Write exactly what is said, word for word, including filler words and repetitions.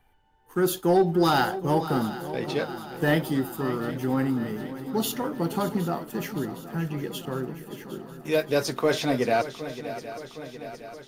Chris Goldblatt, welcome. Hey, Chip. Thank you for uh, joining me. Let's start by talking about fisheries. How did you get started with fisheries? Yeah, that's a question I get asked.